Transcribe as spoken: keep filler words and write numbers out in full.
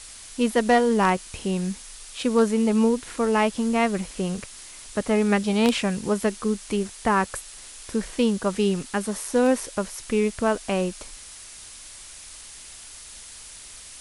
Isabel liked him. She was in the mood for liking everything, but her imagination was a good deal taxed to think of him as a source of spiritual aid.